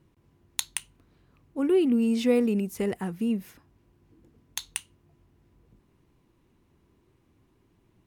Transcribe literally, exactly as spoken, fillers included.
או lui jouait l'initial Aviv.